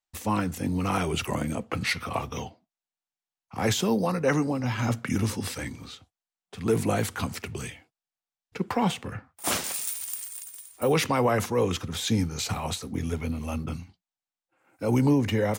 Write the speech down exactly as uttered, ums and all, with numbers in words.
fine thing when I was growing up in Chicago. I so wanted everyone to have beautiful things, to live life comfortably, to prosper. I wish my wife Rose could have seen this house that we live in in London. Now, we moved here after